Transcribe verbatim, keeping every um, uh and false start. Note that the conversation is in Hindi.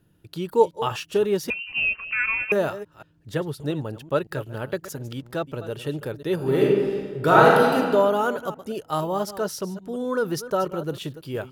लड़की को आश्चर्य से गया जब उसने मंच पर कर्नाटक संगीत का प्रदर्शन करते हुए गायकी के दौरान अपनी आवाज़ का संपूर्ण विस्तार प्रदर्शित किया।